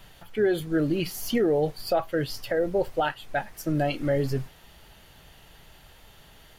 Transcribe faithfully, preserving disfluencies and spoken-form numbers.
After his release, Cyril suffers terrible flashbacks and nightmares of